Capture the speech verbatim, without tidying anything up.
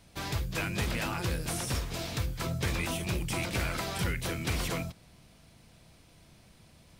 Dann nimm mir alles. Bin ich mutiger, töte mich und